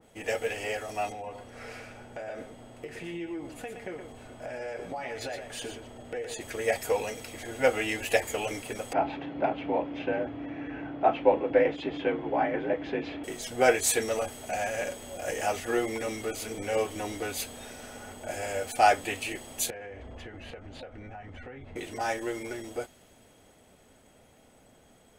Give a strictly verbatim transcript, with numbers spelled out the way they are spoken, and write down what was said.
you never hear on analog. Um, if you think of uh, Wires X as basically Echolink, if you've ever used Echolink in the past, that's what uh, that's what the basis of Wires X is. It's very similar. Uh, it has room numbers and node numbers, uh, five digit uh, two seven seven nine three is my room number.